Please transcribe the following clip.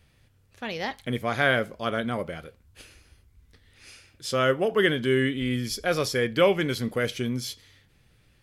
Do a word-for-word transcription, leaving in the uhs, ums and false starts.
Funny that. And if I have, I don't know about it. So what we're going to do is, as I said, delve into some questions.